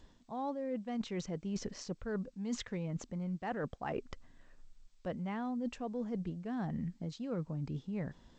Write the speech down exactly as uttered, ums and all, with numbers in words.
All their adventures had these superb miscreants been in better plight. But now the trouble had begun, as you are going to hear.